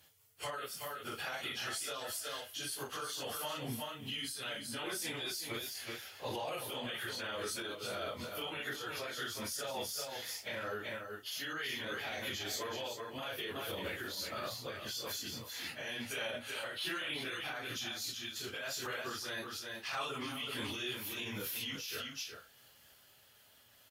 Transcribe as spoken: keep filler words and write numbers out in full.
part of part of the package yourself, just for personal fun fun use. And I'm noticing this with a lot of filmmakers now, is that um, filmmakers are collectors themselves and are and are curating their packages. Or well, my favorite filmmakers, uh, like yourself, Susan, and uh, are curating their packages to best represent how the movie can live in the future.